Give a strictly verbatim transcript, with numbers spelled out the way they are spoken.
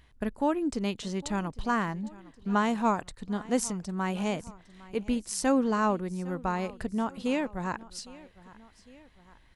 But according to nature's eternal plan, my heart could not listen to my head. It beat so loud when you were by, it could not hear, perhaps.